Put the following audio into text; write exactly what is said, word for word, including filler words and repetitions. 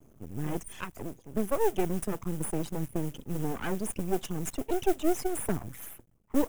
right? Before I get into a conversation, I think, you know, I'll just give you a chance to introduce yourself. Who